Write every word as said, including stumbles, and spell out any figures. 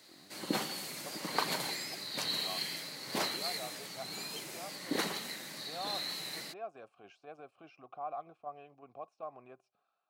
Sehr, sehr frisch, sehr, sehr frisch. Lokal angefangen irgendwo in Potsdam und jetzt